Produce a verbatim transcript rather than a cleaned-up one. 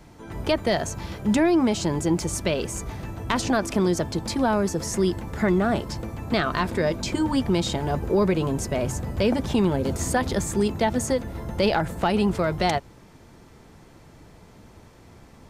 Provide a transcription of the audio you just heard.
Get this, during missions into space, astronauts can lose up to two hours of sleep per night. Now, after a two-week mission of orbiting in space, they've accumulated such a sleep deficit, they are fighting for a bed.